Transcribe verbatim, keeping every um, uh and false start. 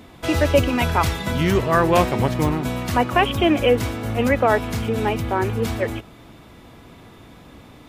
Thank you for taking my call. You are welcome. What's going on? My question is in regards to my son who's thirteen.